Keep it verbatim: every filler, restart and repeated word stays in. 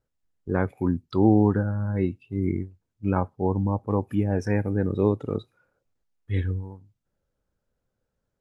la cultura y que la forma propia de ser de nosotros, pero